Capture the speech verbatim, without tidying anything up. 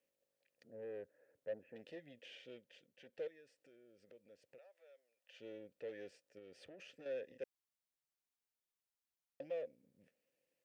Pan Sienkiewicz, czy, czy to jest zgodne z prawem, czy to jest słuszne? I tak ma